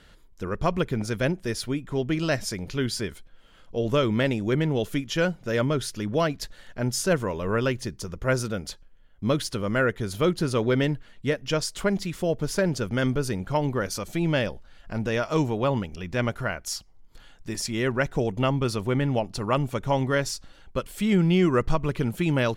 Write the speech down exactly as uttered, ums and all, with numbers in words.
The Republicans' event this week will be less inclusive. Although many women will feature, they are mostly white, and several are related to the president. Most of America's voters are women, yet just twenty-four percent of members in Congress are female, and they are overwhelmingly Democrats. This year, record numbers of women want to run for Congress, but few new Republican female